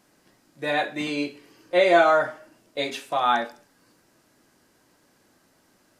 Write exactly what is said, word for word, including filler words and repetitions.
that the A R H five